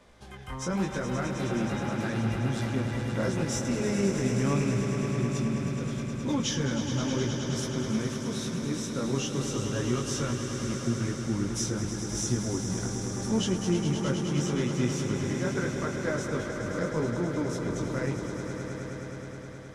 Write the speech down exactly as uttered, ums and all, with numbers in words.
Самый талантливый в тональной музыке разных стилей, времен и континентов. Лучше, на мой скудный вкус, из того, что создается и публикуется сегодня. Слушайте и подписывайтесь в агрегаторах подкастов Apple, Google, Spotify.